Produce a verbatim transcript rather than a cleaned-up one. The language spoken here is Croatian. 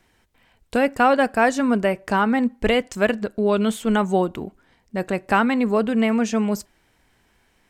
To je kao da kažemo da je kamen pretvrd u odnosu na vodu. Dakle, kamen i vodu ne možemo